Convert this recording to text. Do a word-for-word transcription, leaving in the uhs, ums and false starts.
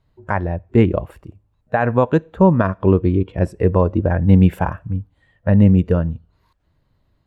غلبه یافتی. در واقع تو مغلوب یک از عبادی و نمیفهمی و نمیدانی.